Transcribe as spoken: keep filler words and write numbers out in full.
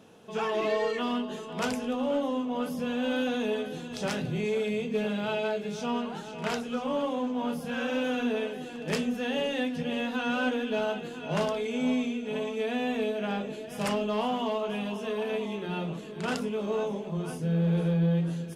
جانان مظلوم حسین شهید ادشان مظلوم حسین ای ذکر هر لب آیینه رب سالار زینب مظلوم حسین